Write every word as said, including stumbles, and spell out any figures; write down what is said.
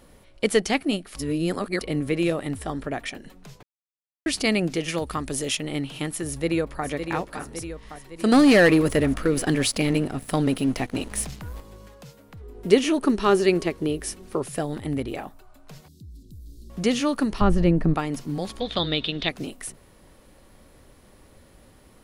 It's a technique for in video and film production. Understanding digital composition enhances video project video outcomes. Video video Familiarity with it improves understanding of filmmaking techniques. Digital compositing techniques for film and video. Digital compositing combines multiple filmmaking techniques.